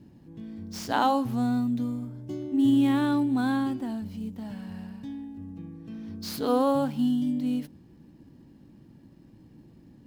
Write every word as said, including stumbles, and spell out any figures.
salvando minha alma da vida, sorrindo e